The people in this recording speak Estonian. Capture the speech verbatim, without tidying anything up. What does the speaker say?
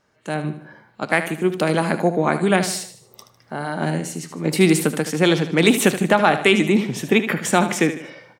aga äkki krüpto ei lähe kogu aeg üles, siis kui meid süüdistatakse selles, et me lihtsalt ei taha, et teised inimesed rikkaks saaksid,